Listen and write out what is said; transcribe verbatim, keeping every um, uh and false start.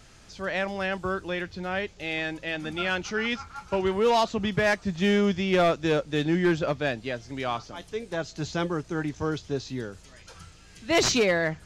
for Adam Lambert later tonight, and and the Neon Trees. But we will also be back to do the uh, the the New Year's event. Yeah, it's gonna be awesome. I think that's December thirty-first this year. This year.